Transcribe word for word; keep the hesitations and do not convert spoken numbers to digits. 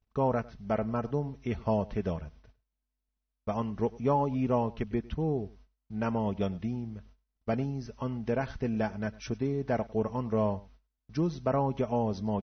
گارت بر مردم احاطه دارد و آن رؤیایی را که به تو نمایاندیم و نیز آن درخت لعنت شده در قرآن را جز برای آزمایش